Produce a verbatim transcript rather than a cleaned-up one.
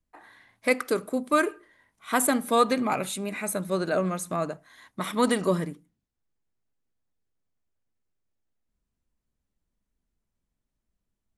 هيكتور كوبر، حسن فاضل، معرفش مين حسن فاضل، اول مره اسمعه ده. محمود الجوهري.